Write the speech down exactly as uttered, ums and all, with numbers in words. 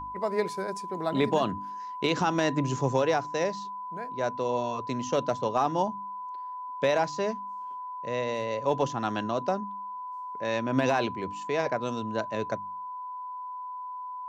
Είπα, διέλυσε έτσι τον πλανήτη. Λοιπόν, είχαμε την ψηφοφορία χθες ναι. για το, την ισότητα στο γάμο. Πέρασε ε, όπως αναμενόταν. Ε, με μεγάλη πλειοψηφία. εκατόν εβδομήντα,